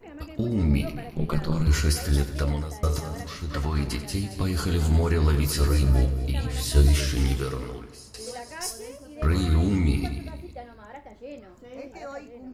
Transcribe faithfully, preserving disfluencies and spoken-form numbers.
Уми, у которой шесть лет тому назад от души двое детей поехали в море ловить рыбу и все еще не вернулись. Рэй Уми.